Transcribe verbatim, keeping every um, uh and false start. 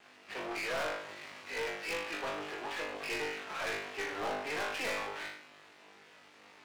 seguridad eh, siempre y cuando se usen mujeres que no tienen riesgos.